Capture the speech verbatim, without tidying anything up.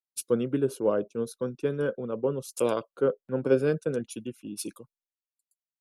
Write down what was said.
Disponibile su iTunes, contiene una bonus track non presente nel C D fisico.